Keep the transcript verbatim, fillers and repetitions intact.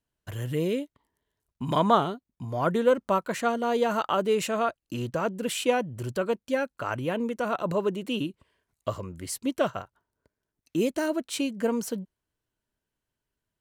अररे! मम माड्युलर्पाकशालायाः आदेशः एतादृश्या द्रुतगत्या कार्यान्वितः अभवदिति अहं विस्मितः। एतावत् शीघ्रं सज्